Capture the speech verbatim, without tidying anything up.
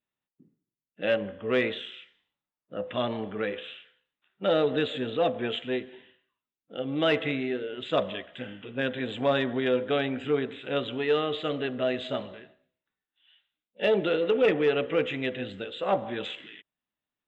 and grace upon grace. Now, this is obviously a mighty uh, subject, and that is why we are going through it as we are, Sunday by Sunday. And uh, the way we are approaching it is this. Obviously,